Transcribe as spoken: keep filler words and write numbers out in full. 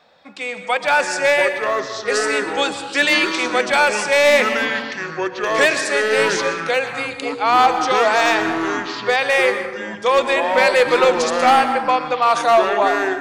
की वजह से, इसी बुज़दिली की वजह से फिर से दहशतगर्दी की आग जो है, पहले दो दिन पहले बलूचिस्तान में बम धमाका हुआ।